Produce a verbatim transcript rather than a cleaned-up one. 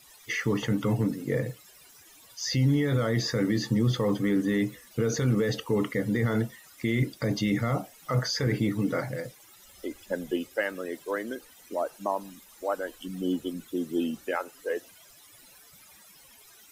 शोषण तो ਹੁੰਦੀ ਹੈ। Senior right service new south Wales ਦੇ ਰਸਲ ਵੈਸਟਕੋਟ ਕਹਿੰਦੇ ਹਨ ਕਿ ਅਜਿਹਾ ਅਕਸਰ ਹੀ ਹੁੰਦਾ ਹੈ। It can be family agreement, like mum, why don't you move into the downstairs